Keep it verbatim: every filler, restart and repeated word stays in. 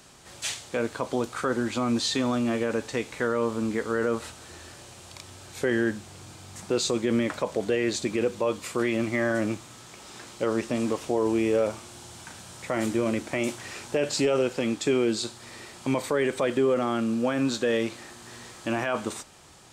Got a couple of critters on the ceiling I got to take care of and get rid of. Figured this will give me a couple days to get it bug free in here and everything before we uh, try and do any paint. That's the other thing too, is I'm afraid if I do it on Wednesday and I have the